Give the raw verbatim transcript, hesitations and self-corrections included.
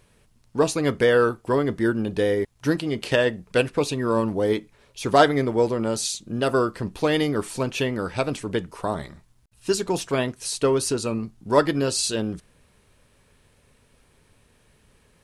Wrestling a bear, growing a beard in a day, drinking a keg, bench pressing your own weight, surviving in the wilderness, never complaining or flinching or, heavens forbid, crying. Physical strength, stoicism, ruggedness, and